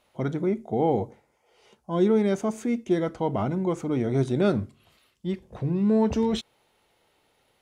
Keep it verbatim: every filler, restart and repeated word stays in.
벌어지고 있고, 어, 이로 인해서 수익 기회가 더 많은 것으로 여겨지는 이 공모주